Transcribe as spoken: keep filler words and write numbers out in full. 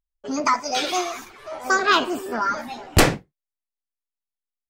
可能导致人身伤害致死亡。